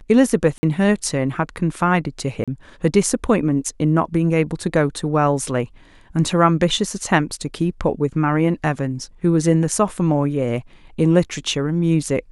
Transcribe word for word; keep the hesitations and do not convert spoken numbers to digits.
Elizabeth, in her turn, had confided to him her disappointment in not being able to go to Wellesley, and her ambitious attempts to keep up with Marian Evans, who was in the sophomore year in literature and music.